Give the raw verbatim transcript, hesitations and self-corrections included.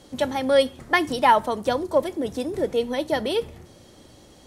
hai nghìn không trăm hai mươi, Ban chỉ đạo phòng chống Covid mười chín Thừa Thiên Huế cho biết,